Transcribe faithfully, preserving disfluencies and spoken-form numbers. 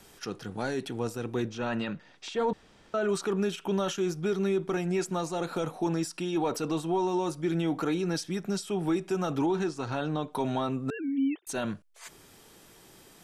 що тривають в Азербайджані. Ще одну медаль у скарбничку нашої збірної приніс Назар Хархун із Києва. Це дозволило збірній України з фітнесу вийти на друге загальнокомандне місце.